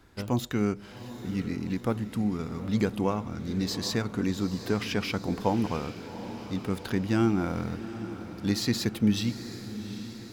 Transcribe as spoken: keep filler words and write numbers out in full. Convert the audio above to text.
Je pense qu'il n'est pas du tout euh, obligatoire ni nécessaire que les auditeurs cherchent à comprendre. Ils peuvent très bien euh, laisser cette musique